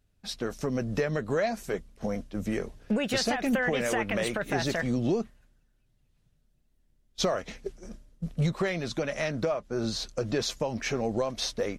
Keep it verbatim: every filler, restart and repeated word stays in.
From a demographic point of view. We just have thirty seconds, Professor. Is if you look, sorry, Ukraine is going to end up as a dysfunctional rump state